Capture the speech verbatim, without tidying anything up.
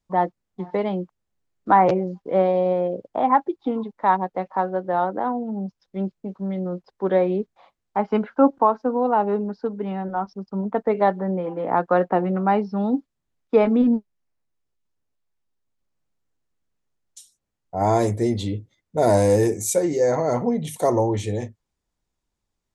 cidades diferentes. Mas é, é rapidinho de carro até a casa dela, dá uns vinte e cinco minutos por aí. Aí sempre que eu posso, eu vou lá ver meu sobrinho. Nossa, eu sou muito apegada nele. Agora tá vindo mais um, que é menino. Ah, entendi. Não, é isso aí, é, é ruim de ficar longe, né?